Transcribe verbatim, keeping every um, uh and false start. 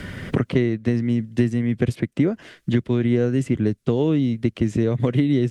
Porque desde mi, desde mi perspectiva, yo podría decirle todo y de que se va a morir y